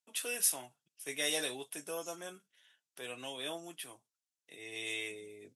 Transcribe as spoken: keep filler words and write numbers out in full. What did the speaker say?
mucho de eso. Sé que a ella le gusta y todo también, pero no veo mucho. Eh,